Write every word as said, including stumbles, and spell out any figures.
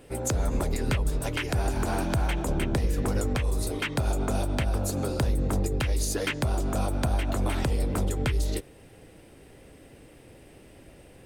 Anytime I get low, I get high, high, high. Hey, for what I pose on you, bye, bye, bye. Timberlake with the K, say bye, bye, bye. Got my hand on your wrist, yeah.